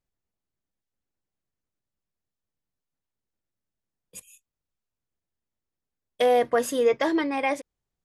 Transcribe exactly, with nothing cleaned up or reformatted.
Eh, pues sí, de todas maneras.